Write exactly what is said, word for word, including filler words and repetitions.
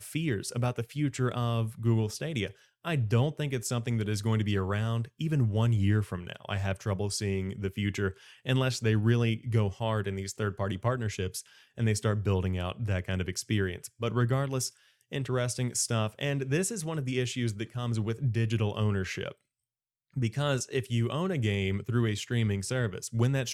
fears about the future of Google Stadia. I don't think it's something that is going to be around even one year from now. I have trouble seeing the future unless they really go hard in these third-party partnerships and they start building out that kind of experience. But regardless, interesting stuff. And this is one of the issues that comes with digital ownership. Because if you own a game through a streaming service, when that